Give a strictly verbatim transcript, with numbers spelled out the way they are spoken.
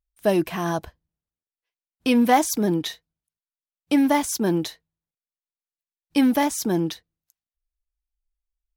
Vocab. Investment, investment, investment.